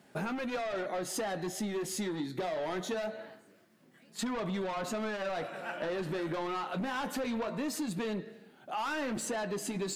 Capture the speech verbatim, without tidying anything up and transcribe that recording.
How many of you are, are sad to see this series go, aren't you? Two of you are. Some of you are like, hey, it's been going on. Man, I'll tell you what, this has been, I am sad to see this